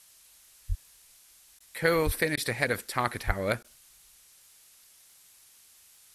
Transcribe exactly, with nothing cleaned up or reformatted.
Cole finished ahead of Takatawa.